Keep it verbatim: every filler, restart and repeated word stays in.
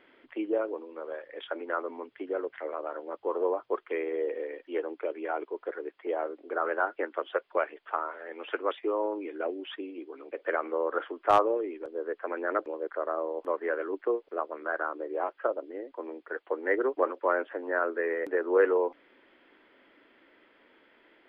Montilla. Bueno, una vez examinado en Montilla lo trasladaron a Córdoba porque vieron que había algo que revestía gravedad y entonces pues está en observación y en la U C I y bueno, esperando resultados y desde esta mañana hemos declarado dos días de luto, la bandera media asta también con un crespón negro, bueno pues en señal de, de duelo.